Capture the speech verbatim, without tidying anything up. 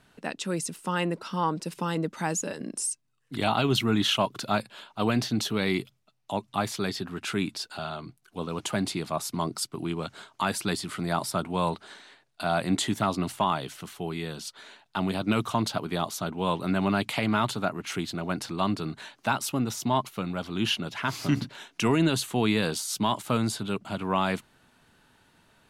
that choice to find the calm, to find the presence. Yeah, I was really shocked. I, I went into a isolated retreat. Um, well, there were twenty of us monks, but we were isolated from the outside world uh, in two thousand five for four years. And we had no contact with the outside world. And then when I came out of that retreat and I went to London, that's when the smartphone revolution had happened. During those four years, smartphones had, had arrived.